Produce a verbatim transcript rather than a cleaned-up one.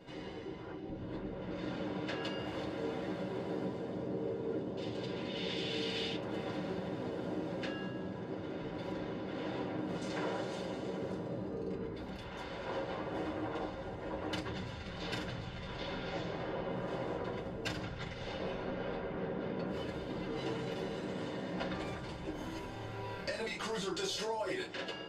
Enemy cruiser destroyed.